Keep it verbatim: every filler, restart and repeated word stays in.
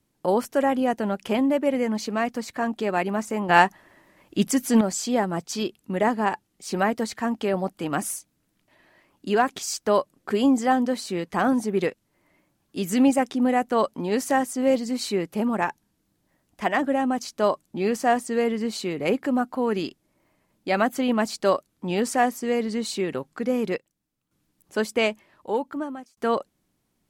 オーストラリアとの県レベルでの姉妹都市関係はありませんが、いつつの市や町、村が姉妹都市関係を持っています。いわき市とクイーンズランド州タウンズビル、泉崎村とニューサウスウェールズ州テモラ、棚倉町とニューサウスウェールズ州レイクマコーリー、山釣町とニューサウスウェールズ州ロックデール、そして大熊町と